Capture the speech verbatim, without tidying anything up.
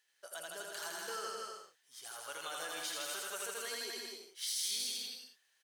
अन्न खाल्लं यावर माझा विश्वासच बसत नाही. शी